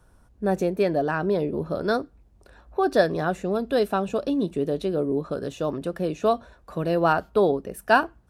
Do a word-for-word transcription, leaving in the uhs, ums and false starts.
那间店的拉面如何呢？或者你要询问对方说，诶，你觉得这个如何的时候，我们就可以说これはどうですか？